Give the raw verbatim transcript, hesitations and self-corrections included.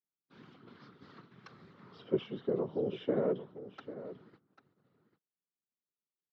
This fisher's got a whole shad, a whole shad.